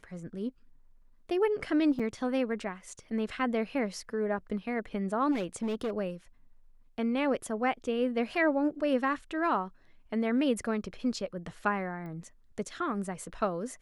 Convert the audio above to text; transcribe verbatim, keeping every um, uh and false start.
presently. They wouldn't come in here till they were dressed, and they've had their hair screwed up in hairpins all night to make it wave. And now it's a wet day, their hair won't wave after all, and their maid's going to pinch it with the fire irons. The tongs, I suppose.